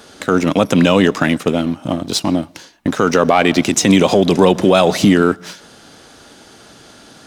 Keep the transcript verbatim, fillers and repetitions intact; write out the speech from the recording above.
encouragement. Let them know you're praying for them. Uh, just want to encourage our body to continue to hold the rope well here.